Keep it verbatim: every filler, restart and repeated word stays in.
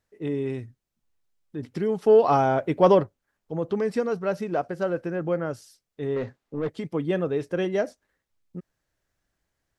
eh, el triunfo a Ecuador. Como tú mencionas, Brasil, a pesar de tener buenas, eh, un equipo lleno de estrellas,